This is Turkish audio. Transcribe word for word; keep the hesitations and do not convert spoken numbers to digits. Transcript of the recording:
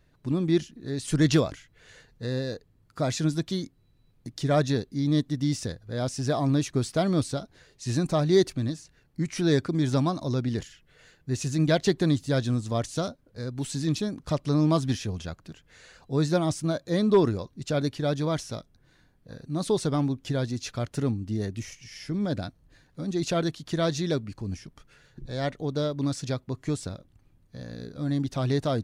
Bunun bir e, süreci var. E, karşınızdaki kiracı iyi niyetli değilse veya size anlayış göstermiyorsa sizin tahliye etmeniz üç yıla yakın bir zaman alabilir. Ve sizin gerçekten ihtiyacınız varsa e, bu sizin için katlanılmaz bir şey olacaktır. O yüzden aslında en doğru yol, içeride kiracı varsa e, nasıl olsa ben bu kiracıyı çıkartırım diye düşünmeden önce içerideki kiracıyla bir konuşup, eğer o da buna sıcak bakıyorsa, e, örneğin bir tahliye taahhütü